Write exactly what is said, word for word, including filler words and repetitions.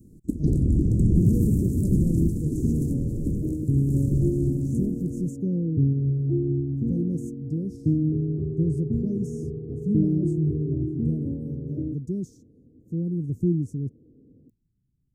Francisco famous dish. There's a place a few miles from here where I can get it. The, the dish for any of the food is